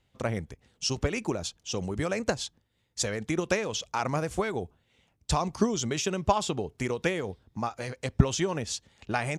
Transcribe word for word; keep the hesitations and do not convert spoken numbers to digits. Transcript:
otra gente. Sus películas son muy violentas. Se ven tiroteos, armas de fuego. Tom Cruise, Mission Impossible, tiroteo, explosiones. La gente